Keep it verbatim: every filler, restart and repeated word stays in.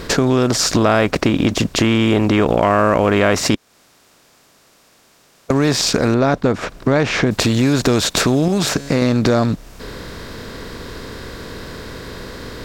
tools like the E G G and the O R or the I C. There is a lot of pressure to use those tools, and um,